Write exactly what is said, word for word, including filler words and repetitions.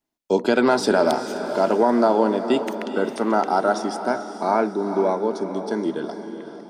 Okerrena zera da, karguan dagoenetik pertsona arrazistak ahaldunduago sentitzen direla.